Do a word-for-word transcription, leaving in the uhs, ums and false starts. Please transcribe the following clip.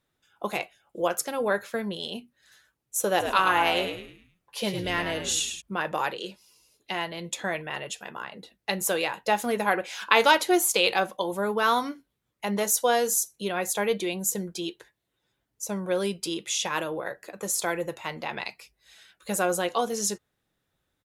okay, what's going to work for me so that, that I, I can, can manage, manage my body and in turn manage my mind. And so, yeah, definitely the hard way. I got to a state of overwhelm. And this was, you know, I started doing some deep, some really deep shadow work at the start of the pandemic because I was like, oh, this is a